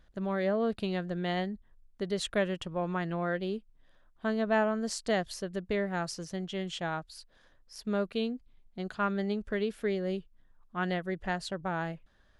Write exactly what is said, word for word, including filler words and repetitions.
the more ill-looking of the men, the discreditable minority, hung about on the steps of the beer-houses and gin-shops, smoking and commenting pretty freely on every passer-by.